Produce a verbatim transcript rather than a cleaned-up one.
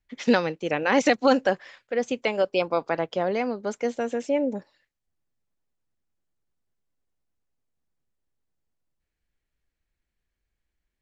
No, mentira, no a ese punto, pero sí tengo tiempo para que hablemos. ¿Vos qué estás haciendo?